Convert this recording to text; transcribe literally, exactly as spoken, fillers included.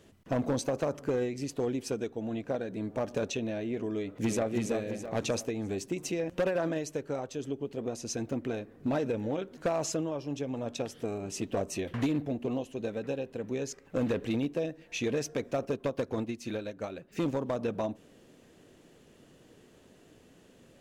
Am constatat că există o lipsă de comunicare din partea C N A I R-ului vis-a-vis de această investiție. Părerea mea este că acest lucru trebuia să se întâmple mai de mult ca să nu ajungem în această situație. Din punctul nostru de vedere, trebuie îndeplinite și respectate toate condițiile legale, fiind vorba de bani